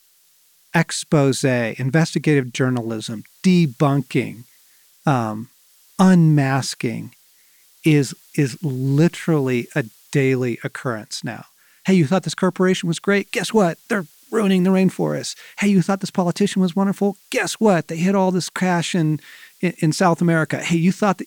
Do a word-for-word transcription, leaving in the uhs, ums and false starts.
expose, investigative journalism, debunking, um, unmasking is is literally a daily occurrence now. Hey, you thought this corporation was great? Guess what? They're ruining the rainforest. Hey, you thought this politician was wonderful? Guess what? They hid all this cash in, in, in South America. Hey, you thought that